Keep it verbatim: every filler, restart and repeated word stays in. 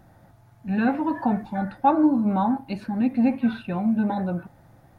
L'œuvre comprend trois mouvements et son exécution demande beaucoup.